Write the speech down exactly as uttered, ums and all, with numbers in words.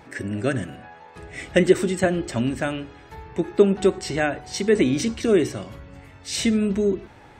근거는 현재 후지산 정상 북동쪽 지하 십에서 이십 킬로미터에서 신부